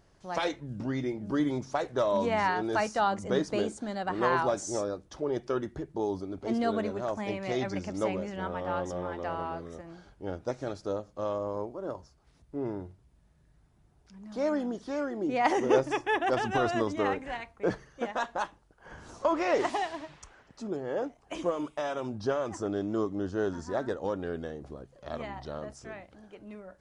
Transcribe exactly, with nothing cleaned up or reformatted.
like fight breeding, breeding fight dogs. Yeah, in this fight dogs basement. in the basement of a and house. There was like, you know, like twenty or thirty pit bulls in the basement. And nobody of would house, claim it. Everybody kept saying, these are not my dogs, no, no, my no, dogs. No, no, no. And yeah, that kind of stuff. Uh, what else? Hmm. Carry me, carry me. Yeah. Well, that's, that's a personal story. Yeah, exactly. Yeah. Okay. Julianne from Adam Johnson in Newark, New Jersey. Uh-huh. See, I get ordinary names like Adam yeah, Johnson. That's right. You get Newark.